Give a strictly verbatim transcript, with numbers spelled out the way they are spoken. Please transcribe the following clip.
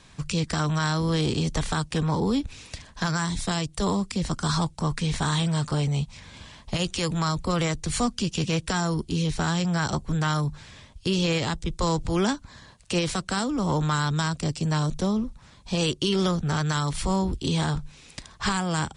o ke kau ngā ue i ta whake mo ui, hanga whai tō ke whakahoko ke whahenga koe ni. Hei ke u mau kore atu whoki ke ke kau i he whahenga o kunau i he api pōpula, ke whakaulo o mā mā ke ki nau tolu, hei ilo na nau fōu i ha hala